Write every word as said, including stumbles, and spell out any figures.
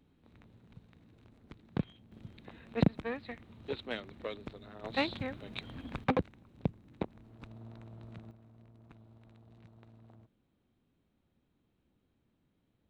Missus Boozer? Yes, ma'am. The president's in the house. Thank you. Thank you.